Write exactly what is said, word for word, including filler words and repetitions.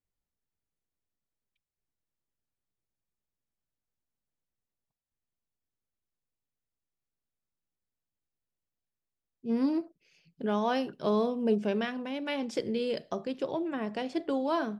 Ừ. Rồi, ờ, mình phải mang mấy mấy anh xịn đi ở cái chỗ mà cái xích đu á.